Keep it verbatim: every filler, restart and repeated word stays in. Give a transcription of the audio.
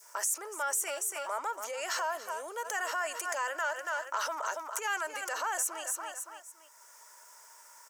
अस्मिन् मासे मम व्ययः न्यूनतरः इति कारणात् अहम् अत्यानन्दितः अस्मि।